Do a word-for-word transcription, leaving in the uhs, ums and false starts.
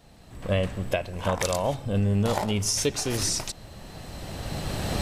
And that didn't help at all. And then that needs sixes.